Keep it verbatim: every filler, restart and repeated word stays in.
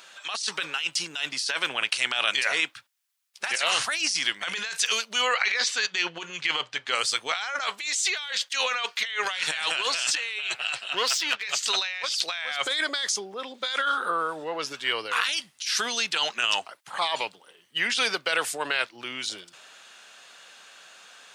Must have been nineteen ninety-seven when it came out on yeah. tape. That's yeah. crazy to me. I mean, that's we were. I guess they, they wouldn't give up the ghost. Like, well, I don't know. V C R's doing okay right now. We'll see. We'll see who gets the last laugh. Was Betamax a little better, or what was the deal there? I truly don't know. Probably. Usually, the better format loses.